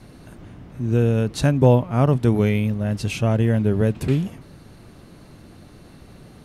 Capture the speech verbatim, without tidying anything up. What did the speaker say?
The ten ball out of the way, lands a shot here on the red three.